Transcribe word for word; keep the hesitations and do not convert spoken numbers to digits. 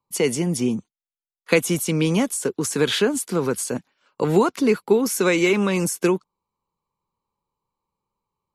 один день. Хотите меняться, усовершенствоваться? Вот легко усвояемый инструктор.